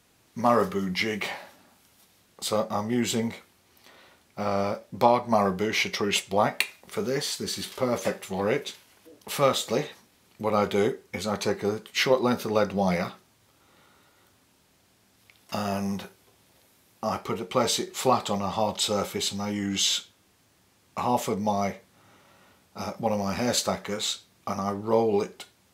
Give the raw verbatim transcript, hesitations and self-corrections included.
marabou jig. So I'm using uh, barred marabou chartreuse black for this. This is perfect for it. Firstly, what I do is I take a short length of lead wire and I put it, place it flat on a hard surface, and I use half of my uh, one of my hair stackers and I roll it